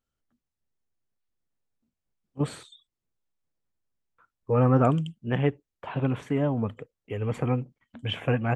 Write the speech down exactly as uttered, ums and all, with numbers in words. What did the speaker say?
بص، هو انا مدعم من ناحيه حاجه نفسيه ومبدا. يعني مثلا مش فارق معايا